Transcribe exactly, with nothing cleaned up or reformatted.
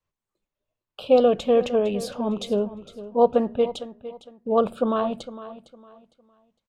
Kalo territory is home to open-pit wolframite.